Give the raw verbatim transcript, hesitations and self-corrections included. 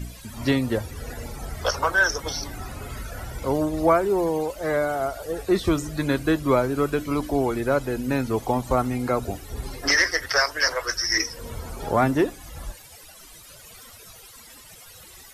Jinja. Waliwo issues dino eddwaliro de tuli kuwulira de nenzo confirmingako. Nyereke bitambula nga bwe tiri. Wanje?